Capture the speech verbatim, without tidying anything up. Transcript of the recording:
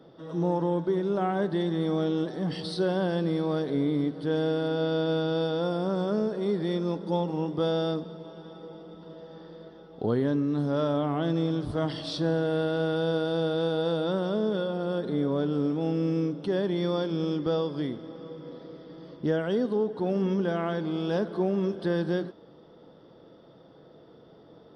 يأمر بالعدل والإحسان وإيتاء ذي القربى وينهى عن الفحشاء والمنكر والبغي يعظكم لعلكم تذكرون.